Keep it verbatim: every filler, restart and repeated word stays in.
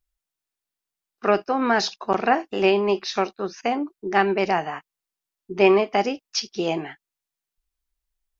Protomaskorra lehenik sortu zen ganbera da, denetarik txikiena.